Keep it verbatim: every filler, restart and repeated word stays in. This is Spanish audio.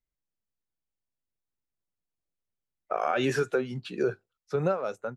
Ay, eso está bien chido. Suena bastante